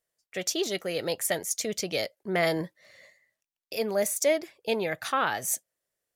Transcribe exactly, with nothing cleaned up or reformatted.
strategically, it makes sense, too, to get men enlisted in your cause.